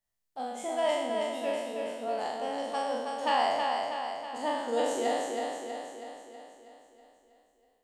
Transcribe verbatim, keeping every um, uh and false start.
嗯，现在是是荷兰，但是他们不太不太和谐。